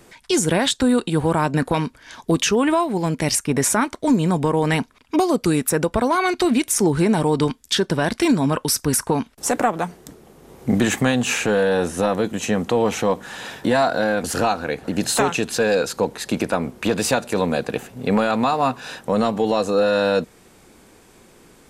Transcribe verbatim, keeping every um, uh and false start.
і, зрештою, його радником. Очолював волонтерський десант у Міноборони. Балотується до парламенту від «Слуги народу». Четвертий номер у списку. Це правда. Більш-менш за виключенням того, що я е, з Гагри. І від Сочі це скільки, скільки там, п'ятдесят кілометрів. І моя мама, вона була... Е,